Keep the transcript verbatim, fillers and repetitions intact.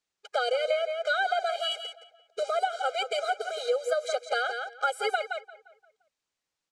कार्यालयात का आला नाहीत? तुम्हाला हवे तेव्हा तुम्ही येऊ जाऊ शकता असे वाटत